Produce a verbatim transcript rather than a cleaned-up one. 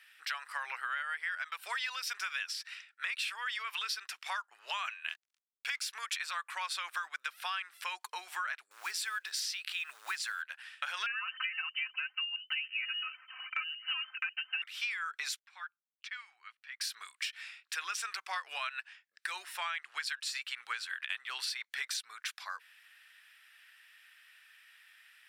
Giancarlo Herrera here, and before you listen to this, make sure you have listened to part one. Pig Smooch is our crossover with the fine folk over at Wizard Seeking Wizard. A Here is part two of Pig Smooch. To listen to part one, go find Wizard Seeking Wizard, and you'll see Pig Smooch part